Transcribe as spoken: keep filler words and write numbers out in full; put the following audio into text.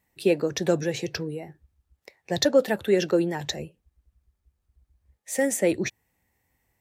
Kiego, czy dobrze się czuje? Dlaczego traktujesz go inaczej? Sensei